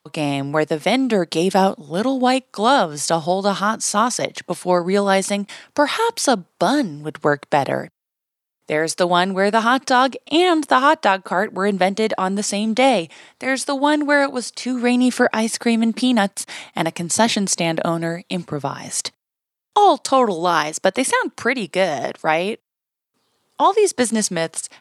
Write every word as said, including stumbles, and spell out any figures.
game where the vendor gave out little white gloves to hold a hot sausage before realizing perhaps a bun would work better. There's the one where the hot dog and the hot dog cart were invented on the same day. There's the one where it was too rainy for ice cream and peanuts, and a concession stand owner improvised. All total lies, but they sound pretty good, right? All these business myths